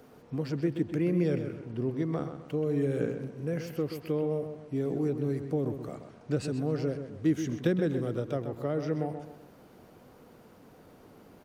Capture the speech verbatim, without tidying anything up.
može biti primjer drugima, to je nešto što je ujedno i poruka, da se može bivšim temeljima, da tako kažemo,